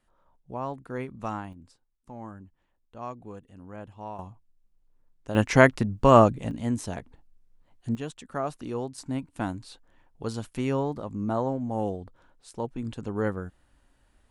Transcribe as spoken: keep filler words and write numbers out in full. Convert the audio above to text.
wild grapevines, thorn, dogwood, and red haw that attracted bug and insect. And just across the old snake fence was a field of mellow mold sloping to the river.